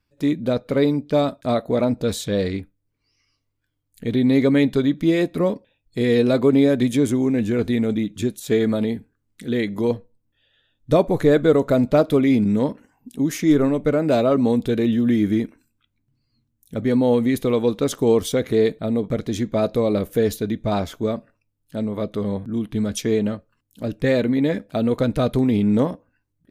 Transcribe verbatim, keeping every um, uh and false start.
da trenta a quarantasei. Il rinnegamento di Pietro e l'agonia di Gesù nel giardino di Getsemani. Leggo. Dopo che ebbero cantato l'inno, uscirono per andare al Monte degli Ulivi. Abbiamo visto la volta scorsa che hanno partecipato alla festa di Pasqua, hanno fatto l'ultima cena. Al termine hanno cantato un inno